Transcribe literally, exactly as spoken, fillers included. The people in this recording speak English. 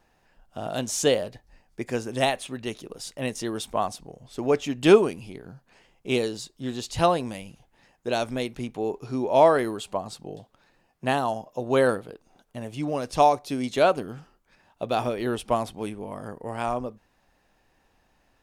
uh, unsaid, because that's ridiculous and it's irresponsible. So what you're doing here is you're just telling me that I've made people who are irresponsible now aware of it. And if you want to talk to each other about how irresponsible you are, or how I'm a